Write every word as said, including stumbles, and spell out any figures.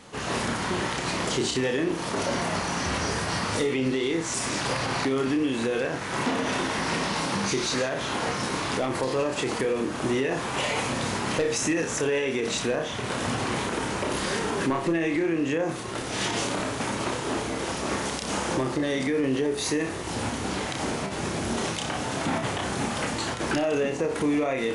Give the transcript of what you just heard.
Keçilerin evindeyiz. Gördüğünüz üzere keçiler, ben fotoğraf çekiyorum diye hepsi sıraya geçtiler. Makineyi görünce makineyi görünce hepsi neredeyse kuyruğa geçti.